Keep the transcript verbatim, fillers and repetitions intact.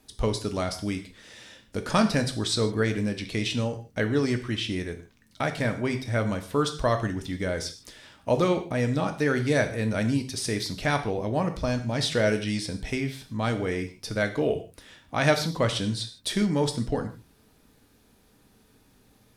was posted last week. The contents were so great and educational, I really appreciate it. I can't wait to have my first property with you guys. Although I am not there yet and I need to save some capital, I want to plan my strategies and pave my way to that goal. I have some questions, two most important